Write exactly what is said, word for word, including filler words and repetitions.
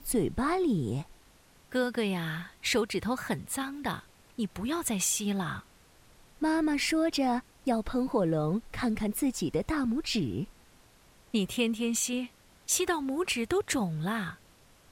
嘴巴里。哥哥呀，手指头很脏的，你不要再吸了。妈妈说着，要喷火龙看看自己的大拇指。你天天吸，吸到拇指都肿了。